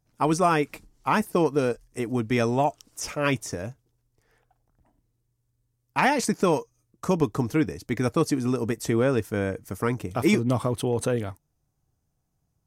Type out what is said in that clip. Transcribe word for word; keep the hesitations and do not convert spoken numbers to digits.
I was like, I thought that it would be a lot tighter. I actually thought Cub would come through this because I thought it was a little bit too early for, for Frankie. After he, the knockout to Ortega.